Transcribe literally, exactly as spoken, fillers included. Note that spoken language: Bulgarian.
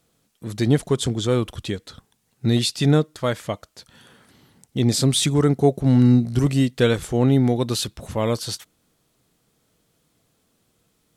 в деня, в който съм го извадил от кутията. Наистина, това е факт. И не съм сигурен колко други телефони могат да се похвалят с